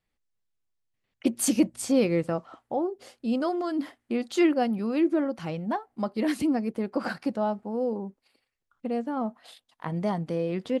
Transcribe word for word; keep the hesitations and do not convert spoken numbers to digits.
그치, 그치. 그래서 '어 이놈은 일 주일간 요일별로 다 있나?' 막 이런 생각이 들 것 같기도 하고. 그래서 '안 돼, 안 돼. 일 주일에